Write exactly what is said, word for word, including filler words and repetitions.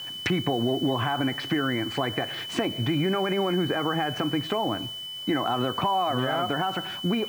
people will, will have an experience like that. Say, do you know anyone who's ever had something stolen? You know, out of their car or yeah. out of their house. We